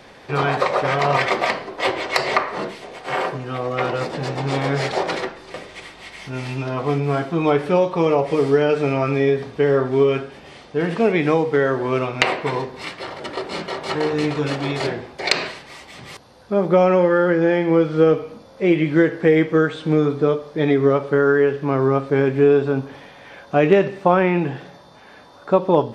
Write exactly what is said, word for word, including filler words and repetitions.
Nice job. Clean all that up in there. And uh, when I put my fill coat, I'll put resin on these bare wood. There's going to be no bare wood on this coat. Everything's going to be there. I've gone over everything with the eighty grit paper, smoothed up any rough areas, my rough edges, and I did find a couple of